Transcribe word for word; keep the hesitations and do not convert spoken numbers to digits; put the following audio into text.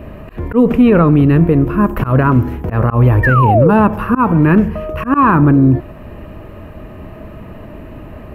รูปที่เรามีนั้นเป็นภาพขาวดำแต่เราอยากจะเห็นว่าภาพนั้นถ้ามัน